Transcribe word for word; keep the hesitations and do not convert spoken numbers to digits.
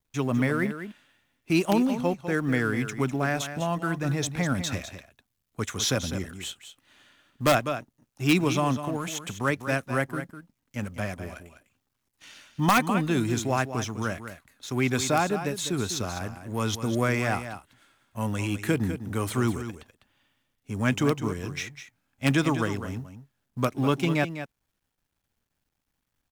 Angela married, he only hoped their marriage would last longer than his parents had, which was seven years. But he was on course to break that record in a bad way. Michael knew his life was a wreck, so he decided that suicide was the way out, only he couldn't go through with it. He went to a bridge and to the railing, but looking at